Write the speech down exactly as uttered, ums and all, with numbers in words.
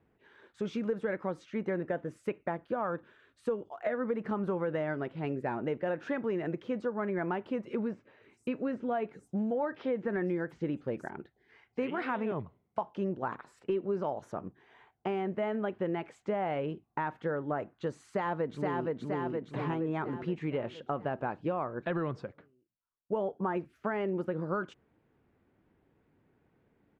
So she lives right across the street there, and they've got this sick backyard. So everybody comes over there and like hangs out. And they've got a trampoline, and the kids are running around. My kids, it was, it was like more kids than a New York City playground. They Damn. were having a fucking blast. It was awesome. And then like the next day, after like just savage, savage, savage, hanging out in the petri dish of that backyard, everyone's sick. Well, my friend was like, her